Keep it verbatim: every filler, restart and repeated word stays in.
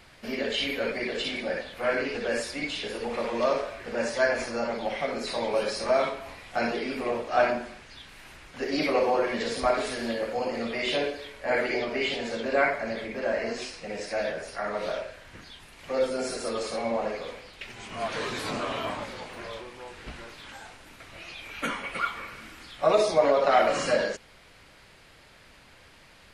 He achieved a great achievement. Verily, the best speech is the book of Allah, the best guidance is that of Muhammad sallallahu alaihi wasallam, and the evil of and the evil of all religious matters is in their own innovation. Every innovation is a bid'ah, and every bid'ah is in its guidance. Armada. Brothers and sisters, assalamu alaikum. Allah subhanahu wa ta'ala says,